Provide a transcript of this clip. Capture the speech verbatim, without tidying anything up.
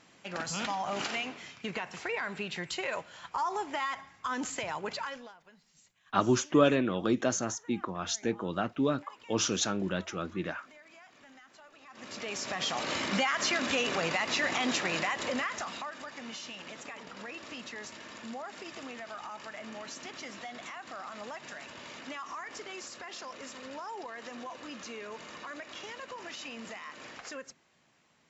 or a small huh? opening. You've got the free arm feature too. All of that on sale, which I love. Abuztuaren hogeita zazpiko asteko datuak oso esanguratsuak dira. Today's special. That's your gateway, that's your entry, that's, and that's a hard-working machine. It's got great features, more feet than we've ever offered, and more stitches than ever on electric. Now, our today's special is lower than what we do our mechanical machines at. So it's